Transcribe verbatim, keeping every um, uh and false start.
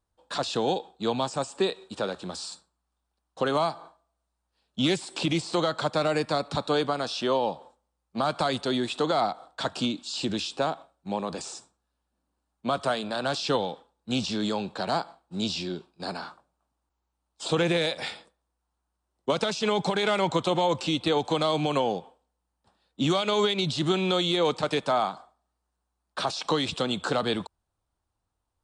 箇所を読まさせていただきます。これはイエス・キリストが語られた例え話をマタイという人が書き記したものです。マタイなな章にじゅうよんからにじゅうなな。それで私のこれらの言葉を聞いて行う者を岩の上に自分の家を建てた賢い人に比べる。